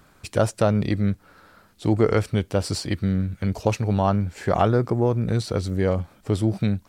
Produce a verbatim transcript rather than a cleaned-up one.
Das dann eben so geöffnet, dass es eben ein Groschenroman für alle geworden ist. Also wir versuchen